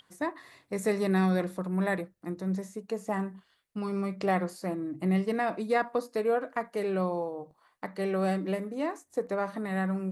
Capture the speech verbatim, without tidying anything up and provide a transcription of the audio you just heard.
es el llenado del formulario. Entonces, sí que sean muy, muy claros en, en el llenado. Y ya posterior a que lo, a que lo le envías, se te va a generar un